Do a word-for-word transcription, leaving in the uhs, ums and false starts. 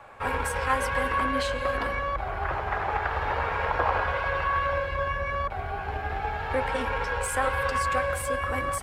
Pulse has been initiated. Repeat, self-destruct sequence